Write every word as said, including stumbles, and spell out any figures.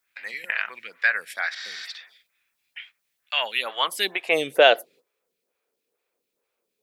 And they are yeah. a little bit better fast-paced. Oh, yeah, once they became fast